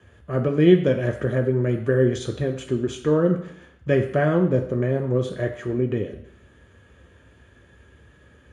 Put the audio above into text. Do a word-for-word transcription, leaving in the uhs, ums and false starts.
I believe that after having made various attempts to restore him, they found that the man was actually dead.